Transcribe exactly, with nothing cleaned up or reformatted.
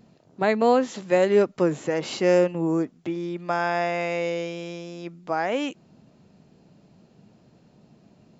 My most valued possession would be my bike